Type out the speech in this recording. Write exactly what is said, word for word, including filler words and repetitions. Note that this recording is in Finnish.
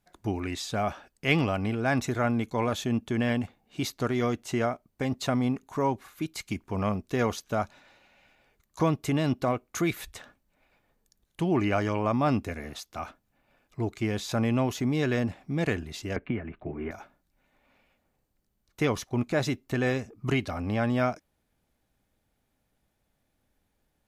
Blackpoolissa Englannin länsirannikolla syntyneen historioitsija Benjamin Grove Fitzgibbonon teosta Continental Drift, tuuliajolla mantereesta, lukiessani nousi mieleen merellisiä kielikuvia. Teos kun käsittelee Britannian ja